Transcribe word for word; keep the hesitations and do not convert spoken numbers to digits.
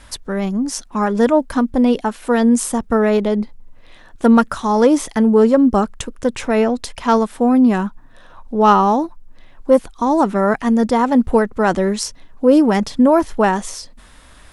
Springs, our little company of friends separated. The Macaulays and William Buck took the trail to California, while, with Oliver and the Davenport brothers, we went northwest.